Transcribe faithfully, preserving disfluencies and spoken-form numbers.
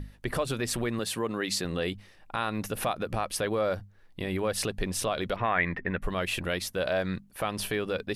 because of this winless run recently and the fact that perhaps they were, you know, you were slipping slightly behind in the promotion race, that um, fans feel that this